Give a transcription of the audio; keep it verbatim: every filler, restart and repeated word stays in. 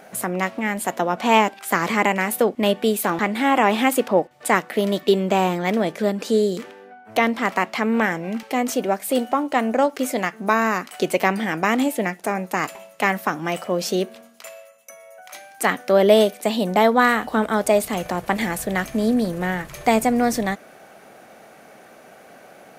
สำนักงานสัตวแพทย์สาธารณสุขในปี สองพันห้าร้อยห้าสิบหก จากคลินิกดินแดงและหน่วยเคลื่อนที่การผ่าตัดทำหมันการฉีดวัคซีนป้องกันโรคพิษสุนัขบ้ากิจกรรมหาบ้านให้สุนัขจรจัดการฝังไมโครชิปจากตัวเลขจะเห็นได้ว่าความเอาใจใส่ต่อปัญหาสุนัขนี้มีมากแต่จำนวนสุนัข